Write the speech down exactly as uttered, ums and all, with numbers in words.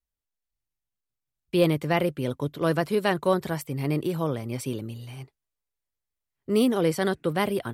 Pienet väripilkut loivat hyvän kontrastin hänen iholleen ja silmilleen. Niin oli sanottu värian,